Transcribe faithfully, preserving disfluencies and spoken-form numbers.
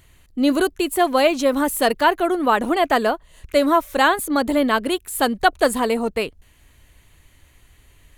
निवृत्तीचं वय जेव्हा सरकारकडून वाढवण्यात आलं तेव्हा फ्रान्समधले नागरिक संतप्त झाले होते.